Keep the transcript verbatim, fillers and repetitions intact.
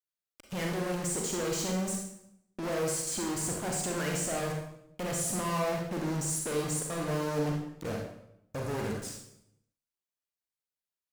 handling situations was to sequester myself in a small, hidden space alone. Yeah, avoidance.